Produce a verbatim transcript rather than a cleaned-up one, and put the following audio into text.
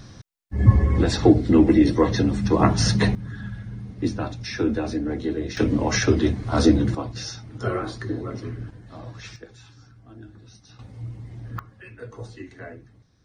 Let's hope nobody is bright enough to ask, is that should as in regulation or should it as in advice? They're asking already. Oh shit. I know just across the U K.